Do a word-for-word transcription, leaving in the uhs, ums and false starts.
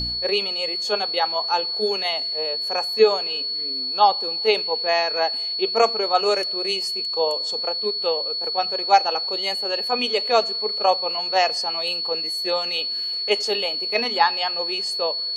Rimini Riccione abbiamo alcune eh, frazioni mh, note un tempo per il proprio valore turistico, soprattutto per quanto riguarda l'accoglienza delle famiglie, che oggi purtroppo non versano in condizioni eccellenti, che negli anni hanno visto